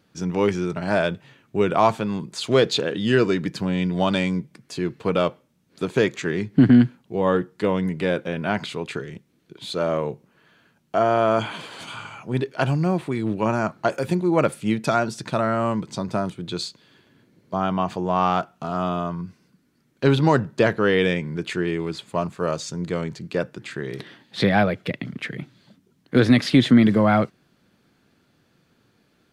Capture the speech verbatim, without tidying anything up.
and voices in our head would often switch yearly between wanting to put up the fake tree mm-hmm. or going to get an actual tree. So uh, we I don't know if we went out. I, I think we went a few times to cut our own, but sometimes we just buy them off a lot. Um, it was more decorating the tree was fun for us than going to get the tree. See, I like getting the tree. It was an excuse for me to go out